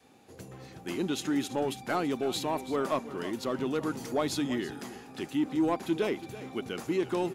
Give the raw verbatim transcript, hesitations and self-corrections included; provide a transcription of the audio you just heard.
The industry's most valuable software upgrades are delivered twice a year to keep you up to date with the vehicle